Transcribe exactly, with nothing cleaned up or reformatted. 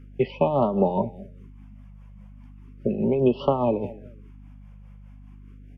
มีค่าหมอผมไม่มีค่าเลย